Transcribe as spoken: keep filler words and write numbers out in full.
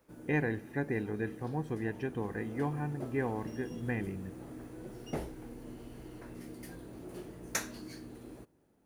Era il fratello del famoso viaggiatore Johann Georg Gmelin.